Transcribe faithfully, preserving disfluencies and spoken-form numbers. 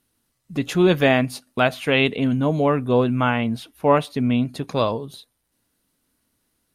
The two events, less trade and no more gold mines, forced the mint to close.